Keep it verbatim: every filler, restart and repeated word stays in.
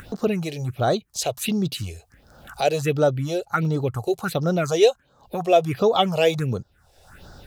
फोरोंगिरिनिफ्राय साबसिन मिथियो आरो जेब्ला बियो आंनि गथ'खौ फोसाबनो नाजायो, अब्ला बिखौ आं रायदोंमोन।